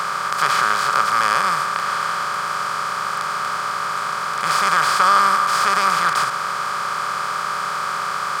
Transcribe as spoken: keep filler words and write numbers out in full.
fishers of men. You see, there's some sitting here today